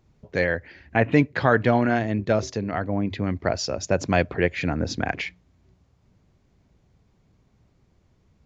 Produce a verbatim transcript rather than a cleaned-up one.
there. I think Cardona and Dustin are going to impress us. That's my prediction on this match.